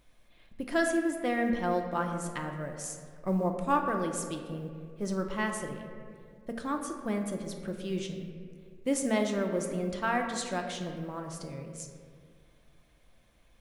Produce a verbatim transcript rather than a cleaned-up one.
Because he was there impelled by his avarice, or more properly speaking, his rapacity, the consequence of his profusion. This measure was the entire destruction of the monasteries.